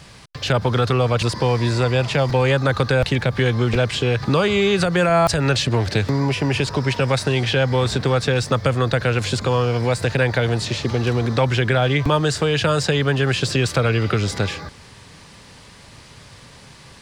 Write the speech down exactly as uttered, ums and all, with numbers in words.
Trzeba pogratulować zespołowi z Zawiercia, bo jednak o te kilka piłek był lepszy. No i zabiera cenne trzy punkty. Musimy się skupić na własnej grze, bo sytuacja jest na pewno taka, że wszystko mamy we własnych rękach, więc jeśli będziemy dobrze grali, mamy swoje szanse i będziemy się starali wykorzystać.